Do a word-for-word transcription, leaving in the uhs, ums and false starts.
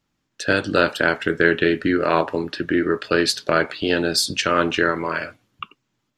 Ted left after their debut album to be replaced by pianist John Jeremiah.